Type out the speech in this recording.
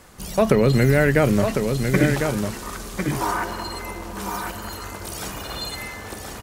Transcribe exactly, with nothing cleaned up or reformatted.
Thought there was. Maybe I already got enough. Thought there was. Maybe I already got enough.